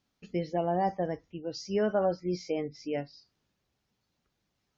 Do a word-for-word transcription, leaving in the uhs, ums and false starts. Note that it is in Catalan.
des de la data d'activació de les llicències.